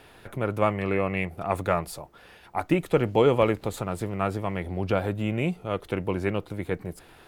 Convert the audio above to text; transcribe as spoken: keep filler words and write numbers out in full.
takmer dva milióny Afgáncov. A tí, ktorí bojovali, to sa nazývame, nazývame ich mudžahedíny, ktorí boli z jednotlivých etníc.